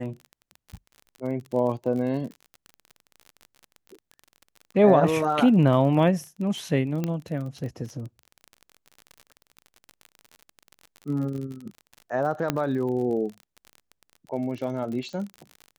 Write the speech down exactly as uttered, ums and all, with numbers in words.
Não importa, né? Eu acho Ela. que não, mas não sei, não, não tenho certeza. Hum, ela trabalhou como jornalista.